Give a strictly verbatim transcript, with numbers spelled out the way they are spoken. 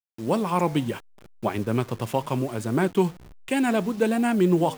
والعربية، وعندما تتفاقم أزماته كان لابد لنا من وقت